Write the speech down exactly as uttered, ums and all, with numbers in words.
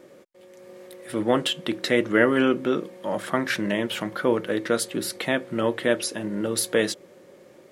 If I want to dictate variable or function names from code, I just use cap, no caps and no space.